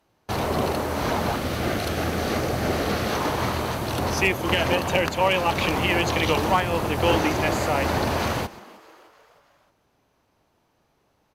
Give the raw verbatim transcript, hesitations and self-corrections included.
See if we get a bit of territorial action here. It's going to go right over the Goldie's Nest side.